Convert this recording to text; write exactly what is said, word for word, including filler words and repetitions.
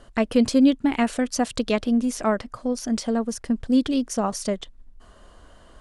I continued my efforts after getting these articles until I was completely exhausted.